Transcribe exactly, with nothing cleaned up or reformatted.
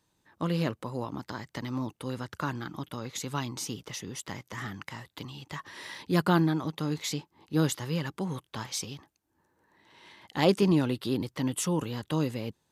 Oli helppo huomata, että ne muuttuivat kannanotoiksi vain siitä syystä, että hän käytti niitä, ja kannanotoiksi, joista vielä puhuttaisiin. Äitini oli kiinnittänyt suuria toiveita